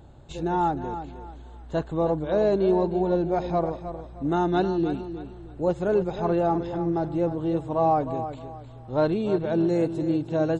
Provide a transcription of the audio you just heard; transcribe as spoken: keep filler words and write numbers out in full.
شناقك تكبر بعيني وأقول البحر ما ملي، وثر البحر يا محمد يبغي فراقك، غريب عليتني تالت